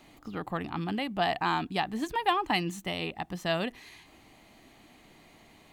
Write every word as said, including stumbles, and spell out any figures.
because we're recording on Monday. But um, yeah, this is my Valentine's Day episode.